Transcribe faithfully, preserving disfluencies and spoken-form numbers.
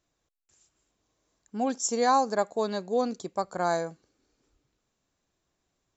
мультсериал драконы гонки по краю